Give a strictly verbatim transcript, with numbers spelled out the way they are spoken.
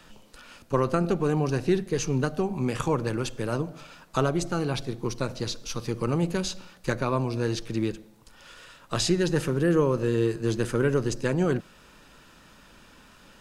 Por lo tanto, podemos decir que es un dato mejor de lo esperado a la vista de las circunstancias socioeconómicas que acabamos de describir. Así, desde febrero de, desde febrero de este año, el